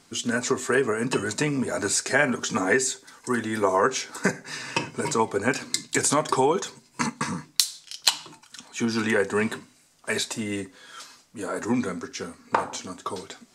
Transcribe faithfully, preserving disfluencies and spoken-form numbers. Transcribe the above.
This natural flavor, interesting. Yeah, this can looks nice, really large. Let's open it. It's not cold. Usually I drink iced tea, yeah, at room temperature, not not cold.